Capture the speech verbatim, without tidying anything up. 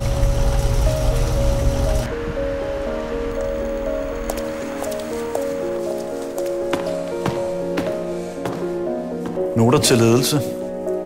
Noter til ledelse.